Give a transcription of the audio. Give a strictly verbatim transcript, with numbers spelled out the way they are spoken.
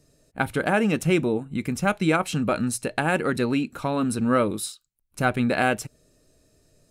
After adding a table, you can tap the option buttons to add or delete columns and rows. Tapping the Add